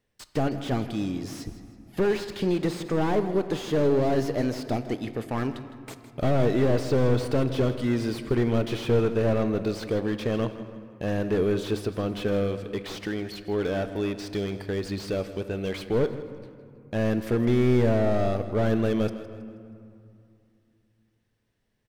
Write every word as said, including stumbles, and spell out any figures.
Stunt Junkies. First, can you describe what the show was and the stunt that you performed? Alright, yeah, so Stunt Junkies is pretty much a show that they had on the Discovery Channel, and it was just a bunch of extreme sport athletes doing crazy stuff within their sport. And for me, uh, Ryan Lema